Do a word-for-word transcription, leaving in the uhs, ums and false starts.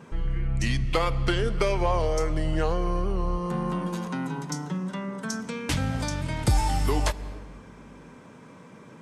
ईदां ते दवालियां